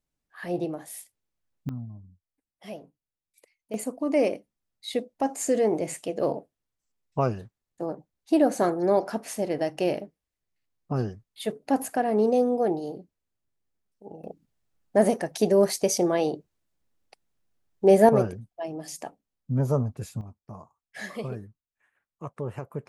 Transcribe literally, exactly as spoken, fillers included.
入ります。うん。はい。で、そこで出発するんですけど、はい。とヒロさんのカプセルだけはい。出発からにねんごに、えーなぜか起動してしまい、目覚めはい。てしまいました。目覚めてしまった。はい。はい。あとひゃく